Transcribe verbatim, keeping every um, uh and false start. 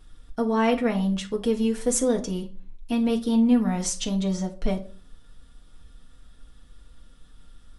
A wide range will give you facility in making numerous changes of pitch.